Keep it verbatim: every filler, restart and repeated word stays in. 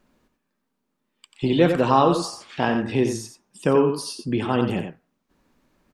He left the house and his thoughts behind him.